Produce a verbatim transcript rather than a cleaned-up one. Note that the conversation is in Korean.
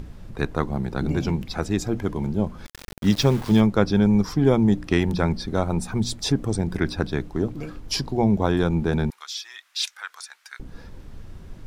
됐다고 합니다. 근데 네. 좀 자세히 살펴보면요. 이천구 년까지는 훈련 및 게임 장치가 한 삼십칠 퍼센트를 차지했고요. 네. 축구공 관련되는 것이 십팔 퍼센트,